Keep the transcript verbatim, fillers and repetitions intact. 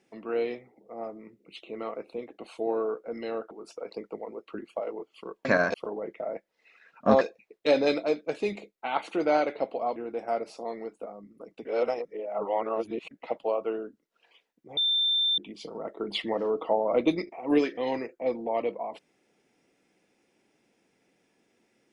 Ombre, um, which came out, I think, before America was, I think, the one with Pretty Fly with for okay. for a white guy. Okay. Uh, and then I, I think after that, a couple out there, they had a song with um like the good, yeah, Ron Rose, a couple other decent records from what I recall. I didn't really own a lot of off.